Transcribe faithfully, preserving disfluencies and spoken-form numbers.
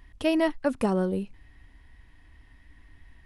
Cana of Galilee.